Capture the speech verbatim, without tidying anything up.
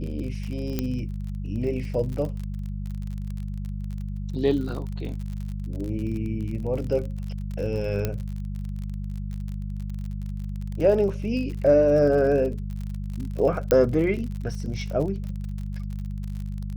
في للفضة. لل اوكي. وبرضك آه يعني وفي آه بيري بس مش قوي.